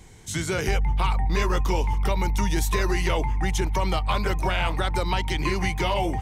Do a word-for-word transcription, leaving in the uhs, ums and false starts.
This is a hip-hop miracle coming through your stereo, reaching from the underground. Grab the mic and here we go.